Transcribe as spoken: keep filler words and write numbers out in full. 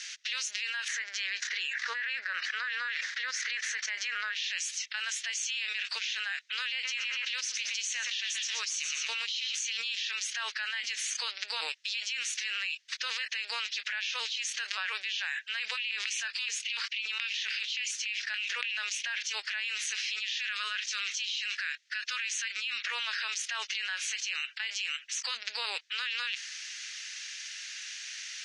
плюс двенадцать девять три, Клэриган ноль ноль, плюс тридцать один ноль шесть, Анастасия Меркушина ноль один, плюс пятьдесят шесть восемь. У мужчин сильнейшим стал канадец Скотт Гоу, единственный, кто в этой гонке прошел чисто два рубежа. Наиболее высоко из трех принимавших участие в контрольном старте украинцев финишировал Артем Тищенко, который с одним промахом стал тринадцатым. один. Скотт Гоу ноль ноль.